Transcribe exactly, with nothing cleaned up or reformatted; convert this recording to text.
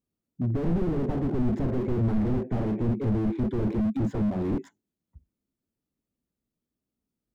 Berdin gertatuko litzateke magrebtarrekin edo ijitoekin izan balitz?